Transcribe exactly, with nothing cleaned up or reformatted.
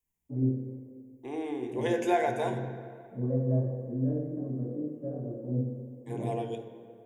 بيها. امم وهي اتلغت ها؟ والناس الناس دي كانوا ماشيين في الشارع بالقانون. يا نهار ابيض.